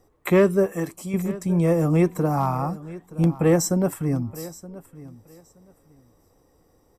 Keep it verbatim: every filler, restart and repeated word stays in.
Cada arquivo tinha a letra A impressa na frente.